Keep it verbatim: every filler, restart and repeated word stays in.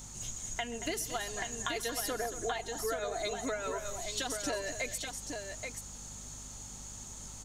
And this one, and this I just one, sort of let just grow sort of and grow, grow and just grow, to, just to. Ex